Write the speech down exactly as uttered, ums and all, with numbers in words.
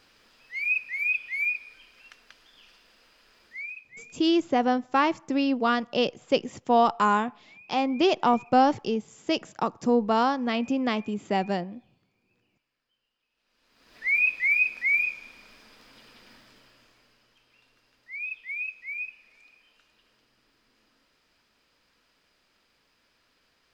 T seven five three one eight six four R and date of birth is six October nineteen ninety seven.